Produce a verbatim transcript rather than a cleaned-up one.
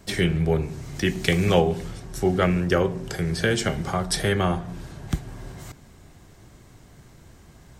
屯門蝶景路附近有停車場泊車嗎？